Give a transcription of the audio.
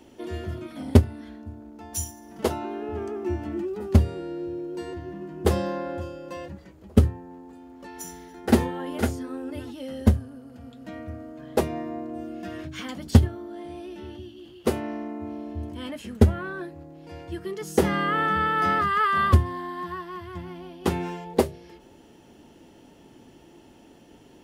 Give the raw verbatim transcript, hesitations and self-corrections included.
If you want, you can decide.